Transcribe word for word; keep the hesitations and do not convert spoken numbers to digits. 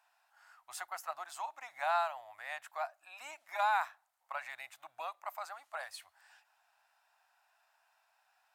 Os sequestradores obrigaram o médico a ligar para a gerente do banco para fazer um empréstimo.